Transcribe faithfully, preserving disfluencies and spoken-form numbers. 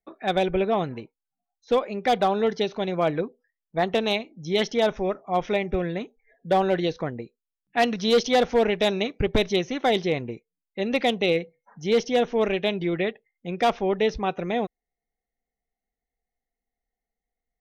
అవైలబుల్గా ఉంది. సో ఇంకా డౌన్లోడ్ చేసుకునే వాళ్ళు వెంటనే జిఎస్టీఆర్ ఫోర్ ఆఫ్లైన్ టూల్ని డౌన్లోడ్ చేసుకోండి అండ్ జిఎస్టీఆర్ ఫోర్ రిటర్న్ని ప్రిపేర్ చేసి ఫైల్ చేయండి. ఎందుకంటే GSTR four return due date ఇంకా ఫోర్ డేస్ మాత్రమే ఉంది.